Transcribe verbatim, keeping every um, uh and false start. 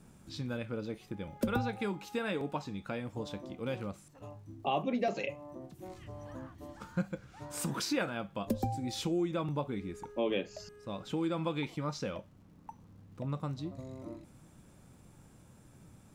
死んだね、フラジャケ着てても。フラジャケを着てないオパシに火炎放射器お願いします。炙りだぜ。即死やな、やっぱ。次焼夷弾爆撃ですよ。 OK です。さあ焼夷弾爆撃来ましたよ。どんな感じ？